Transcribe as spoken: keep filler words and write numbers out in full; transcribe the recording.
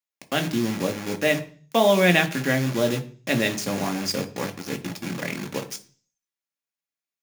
on Demon Blood will then follow right after Dragon Blood, and then so on and so forth as they continue writing the books.